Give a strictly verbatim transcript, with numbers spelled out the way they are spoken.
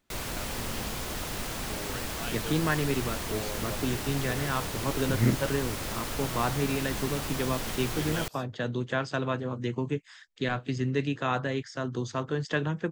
यकीन मानिए मेरी बात को, इस बात को यकीन जाने आप बहुत गलत कर रहे हो। आपको बाद में रियलाइज़ होगा कि जब आप देखोगे ना पाँच चार दो चार साल बाद जब आप देखोगे कि आपकी ज़िंदगी का आधा एक साल, दो साल तो इंस्टाग्राम पे